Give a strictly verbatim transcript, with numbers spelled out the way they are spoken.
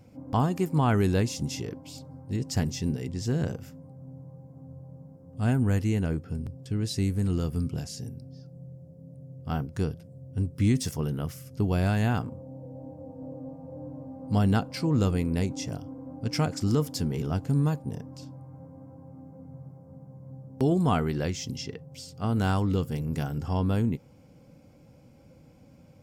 I give my relationships the attention they deserve. I am ready and open to receiving love and blessings. I am good and beautiful enough the way I am. My natural loving nature attracts love to me like a magnet. All my relationships are now loving and harmonious.